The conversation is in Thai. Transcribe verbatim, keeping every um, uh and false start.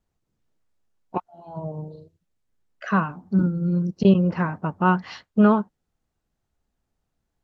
อ๋อค่ะอืมจริงค่ะแบบว่าเนาะ